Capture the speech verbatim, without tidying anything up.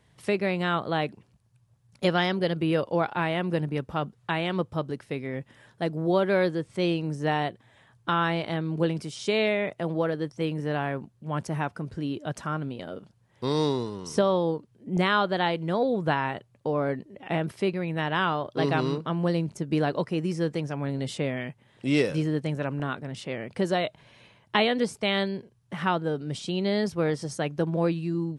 figuring out like if I am going to be a, or I am going to be a pub, I am a public figure. Like, what are the things that I am willing to share, and what are the things that I want to have complete autonomy of? Mm. So now that I know that, or I'm figuring that out, like mm-hmm. I'm I'm willing to be like, okay, these are the things I'm willing to share. Yeah, these are the things that I'm not going to share, because I I understand how the machine is, where it's just like the more you